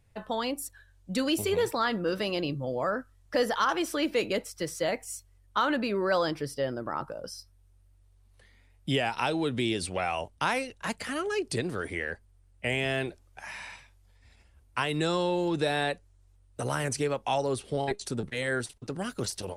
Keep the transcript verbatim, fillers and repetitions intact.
points. Do we see mm-hmm. this line moving anymore? Because obviously if it gets to six, I'm going to be real interested in the Broncos. Yeah, I would be as well. I, I kind of like Denver here. And I know that the Lions gave up all those points to the Bears, but the Broncos still don't